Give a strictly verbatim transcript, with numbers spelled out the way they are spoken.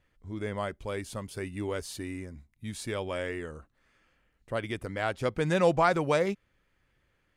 who they might play. Some say U S C and U C L A, or try to get the matchup. And then, oh, by the way,